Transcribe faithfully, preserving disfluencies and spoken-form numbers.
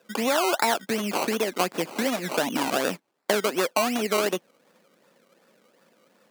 grow up being treated like your feelings don't matter, or that you're only there to